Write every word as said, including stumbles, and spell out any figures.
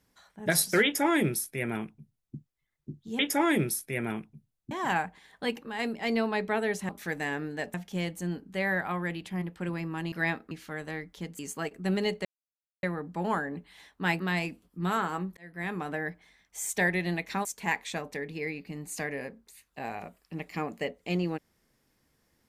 That's, That's three times the amount. Yeah. Three times the amount. Yeah. Like I, I know my brothers have for them that have kids and they're already trying to put away money grant me for their kids. Like the minute they were born, my my mom, their grandmother, started an account tax sheltered here. You can start a uh, an account that anyone